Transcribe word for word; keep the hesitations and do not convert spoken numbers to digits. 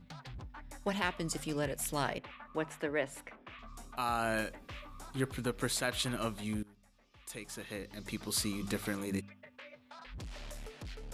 What happens if you let it slide? What's the risk? Uh, your the perception of you takes a hit and people see you differently.